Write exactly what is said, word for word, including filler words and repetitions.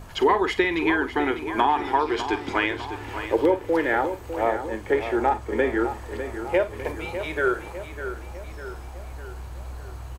So while we're standing here in front of non-harvested plants, I will point out, uh, in case you're not familiar, hemp can be either